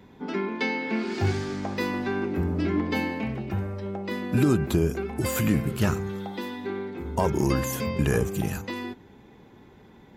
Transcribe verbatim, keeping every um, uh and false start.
Ludde och flugan av Ulf Löfgren.